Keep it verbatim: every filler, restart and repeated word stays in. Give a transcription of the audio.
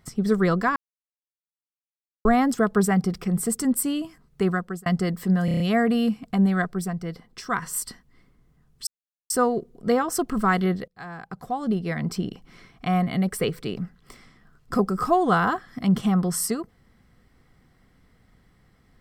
He was a real guy. Brands represented consistency, they represented familiarity, and they represented trust. So they also provided uh, a quality guarantee and, and a safety. Coca-Cola and Campbell's Soup